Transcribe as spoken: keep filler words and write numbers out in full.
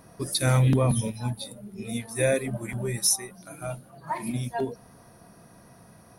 cyangwa mu mugi, ntibyari buri wese aha niho